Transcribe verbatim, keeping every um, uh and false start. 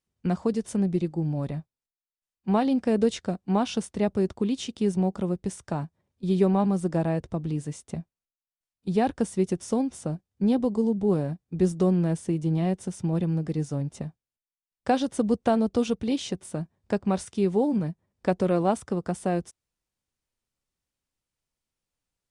находится на берегу моря. Маленькая дочка Маша стряпает куличики из мокрого песка, ее мама загорает поблизости. Ярко светит солнце, небо голубое, бездонное соединяется с морем на горизонте. Кажется, будто оно тоже плещется, как морские волны, которые ласково касаются